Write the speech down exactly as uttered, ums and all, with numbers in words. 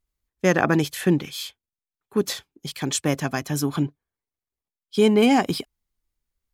werde aber nicht fündig. Gut, ich kann später weitersuchen. Je näher ich